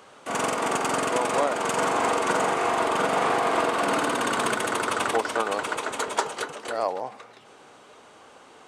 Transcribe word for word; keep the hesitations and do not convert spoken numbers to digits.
Portion of gravel.